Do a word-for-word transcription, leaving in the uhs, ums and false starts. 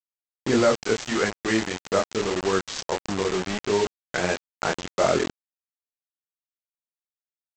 He left a few engravings after the works of Lodovico and Annibale.